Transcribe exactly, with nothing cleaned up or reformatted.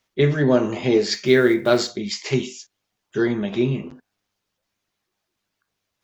Everyone has Gary Busby's teeth. Dream again.